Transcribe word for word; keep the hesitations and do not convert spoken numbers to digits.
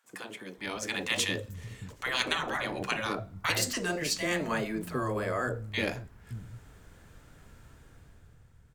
the country with me. I was going to ditch it. But you're like, no, bring it, we'll put it up. I just didn't understand why you would throw away art. Yeah.